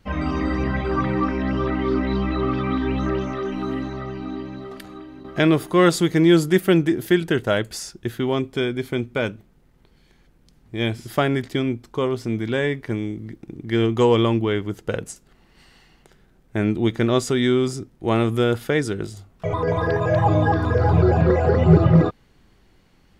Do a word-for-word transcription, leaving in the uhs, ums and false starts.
And of course we can use different di filter types if we want a different pad. Yes, finely tuned chorus and delay can go, go a long way with pads. And we can also use one of the phasers.